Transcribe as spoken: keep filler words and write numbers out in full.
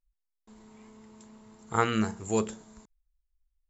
анна вот